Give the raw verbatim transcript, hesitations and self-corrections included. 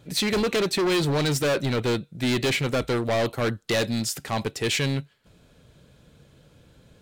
So you can look at it two ways. One is that, you know, the, the addition of that third wild card deadens the competition